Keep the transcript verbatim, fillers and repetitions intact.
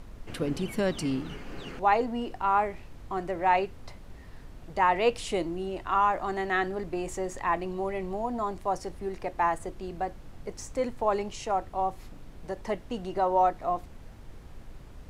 twenty thirty. While we are on the right direction, we are on an annual basis adding more and more non-fossil fuel capacity, but it's still falling short of the thirty gigawatt of